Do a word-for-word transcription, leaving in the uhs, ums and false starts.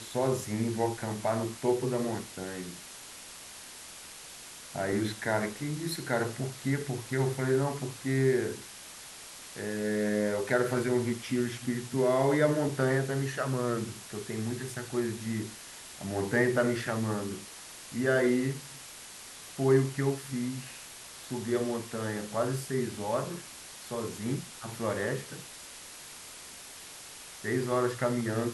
sozinho, vou acampar no topo da montanha. Aí os caras, que isso, cara? Por quê? Por quê? Eu falei, não, porque é, eu quero fazer um retiro espiritual e a montanha tá me chamando. Que eu tenho muito essa coisa de a montanha tá me chamando. E aí foi o que eu fiz. Subi a montanha quase seis horas, sozinho, na floresta, seis horas caminhando.